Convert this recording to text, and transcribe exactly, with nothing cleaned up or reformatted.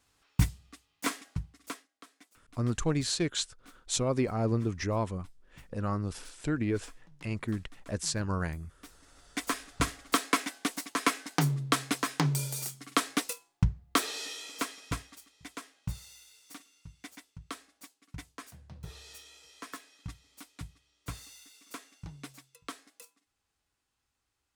On the twenty-sixth, saw the island of Java, and on the thirtieth, anchored at Samarang.